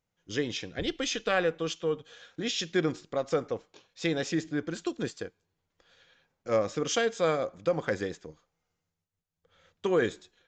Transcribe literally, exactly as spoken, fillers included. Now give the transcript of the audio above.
женщин, они посчитали то, что лишь четырнадцать процентов всей насильственной преступности э, совершается в домохозяйствах. То есть